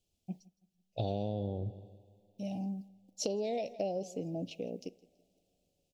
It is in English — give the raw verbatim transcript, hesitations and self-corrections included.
Oh. Yeah. So where else in Montreal did